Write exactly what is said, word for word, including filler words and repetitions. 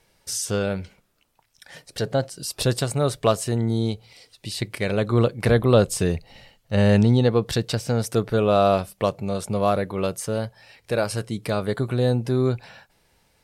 z, z, předna, z předčasného splacení spíše k, regula, k regulaci. Nyní nebo předčasem vstoupila v platnost nová regulace, která se týká věku klientů.